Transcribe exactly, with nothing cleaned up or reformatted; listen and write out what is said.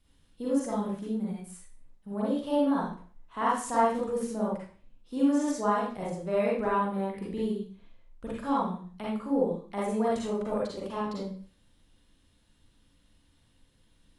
He was gone a few minutes, and when he came up, half stifled with smoke, he was as white as a very brown man could be, but calm and cool as he went to report to the captain.